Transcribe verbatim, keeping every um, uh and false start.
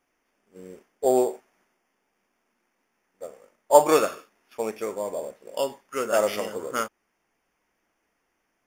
ও অগ্রদান সৌমিত্র কুমার বাবা ছিল অগ্রদান